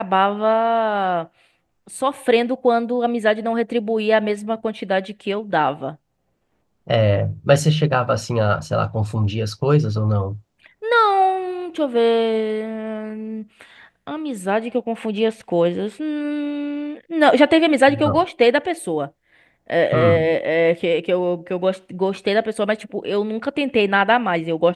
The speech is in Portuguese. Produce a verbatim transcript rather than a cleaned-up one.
acabava sofrendo quando a amizade não retribuía a mesma quantidade que eu dava. É, mas você chegava assim a, sei lá, confundir as coisas ou não? Não, deixa eu ver. Amizade que eu confundi as coisas. Hum, não, já teve amizade que eu Não. gostei da pessoa. Hum, É, é, é, que, que eu, que eu gos- gostei da pessoa, mas tipo, eu nunca tentei nada a mais. Eu